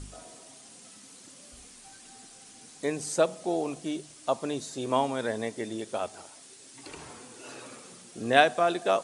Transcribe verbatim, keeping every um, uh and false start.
इन सब को उनकी अपनी सीमाओं में रहने के लिए कहा था। न्यायपालिका